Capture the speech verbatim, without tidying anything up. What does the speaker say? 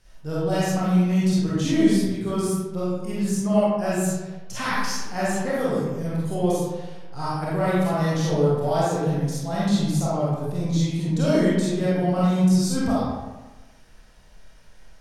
the less money you need to produce because the, it is not as taxed as heavily. And of course, uh, a great financial advisor can explain to you some of the things you can do to get more money into super.